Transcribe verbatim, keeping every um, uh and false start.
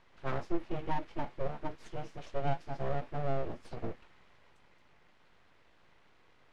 Draußen fiel der Klavier schließlich wieder zur Sonne von Mond zurück.